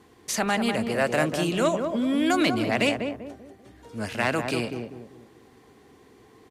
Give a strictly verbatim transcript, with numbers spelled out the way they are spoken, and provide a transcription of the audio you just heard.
De esa manera queda tranquilo, no me negaré. No es raro que